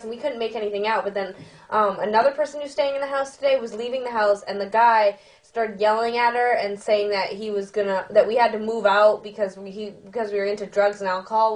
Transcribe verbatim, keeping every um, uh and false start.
We couldn't make anything out, but then um, another person who's staying in the house today was leaving the house, and the guy started yelling at her and saying that he was gonna that we had to move out because we he because we were into drugs and alcohol.